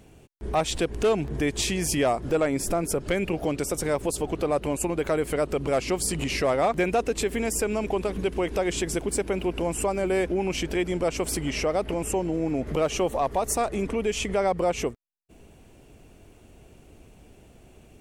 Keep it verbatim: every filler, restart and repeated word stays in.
Așteptăm decizia de la instanță pentru contestația care a fost făcută la tronsonul de cale ferată Brașov-Sighișoara. De îndată ce vine, semnăm contractul de proiectare și execuție pentru tronsoanele unu și trei din Brașov-Sighișoara. Tronsonul unu Brașov-Apața include și gara Brașov.